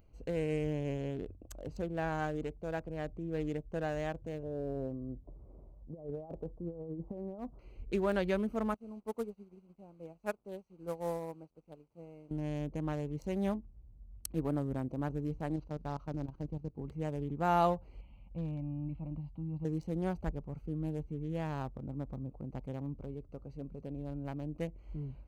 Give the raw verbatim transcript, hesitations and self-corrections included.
Eh, soy la directora creativa y directora de arte de, de Arte Estudio de Diseño. Y bueno, yo en mi formación un poco, yo soy licenciada en Bellas Artes y luego me especialicé en el tema de diseño. Y bueno, durante más de diez años he estado trabajando en agencias de publicidad de Bilbao, en diferentes estudios de diseño, hasta que por fin me decidí a ponerme por mi cuenta, que era un proyecto que siempre he tenido en la mente, mm.